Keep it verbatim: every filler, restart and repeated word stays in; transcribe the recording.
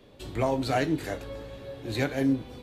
blauem Seidenkrepp. Sie hat einen